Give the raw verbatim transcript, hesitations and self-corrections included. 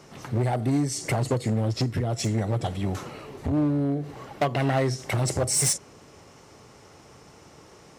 We have these transport unions, G P R T V and what have you, who organize transport systems.